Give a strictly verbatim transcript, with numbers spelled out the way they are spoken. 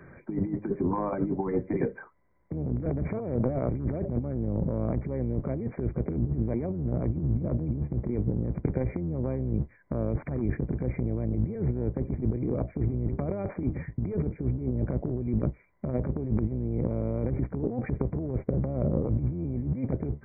что является в его интересах. Да, большое, да, организовать нормальную антивоенную коалицию, в которой будет заявлено один, одно единственное требование. Это прекращение войны, э, скорейшее прекращение войны, без каких-либо обсуждений репараций, без обсуждения какого-либо, э, какой-либо вины э, российского общества, просто да, объединение людей, которые